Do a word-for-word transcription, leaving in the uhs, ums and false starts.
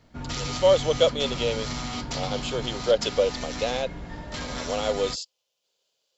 As far as what got me into gaming, uh, I'm sure he regrets it, but it's my dad. Uh, when I was